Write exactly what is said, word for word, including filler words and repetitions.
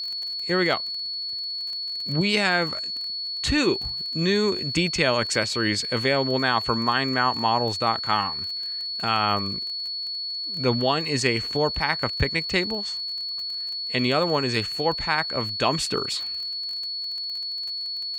here we go. We have two new detail accessories available now from mind mount models dot com. Um, the one is a four-pack of picnic tables, and the other one is a four-pack of dumpsters.